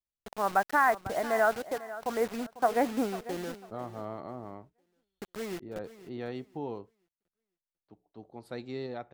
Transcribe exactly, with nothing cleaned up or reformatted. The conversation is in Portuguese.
com abacate é melhor do que comer vinte salgadinhos, entendeu? Aham, aham. Tipo isso. E aí, e aí, pô, tu, tu consegue até